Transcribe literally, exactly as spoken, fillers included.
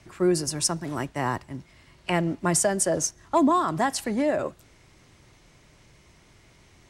cruises or something like that. And, and my son says, "Oh, Mom, that's for you."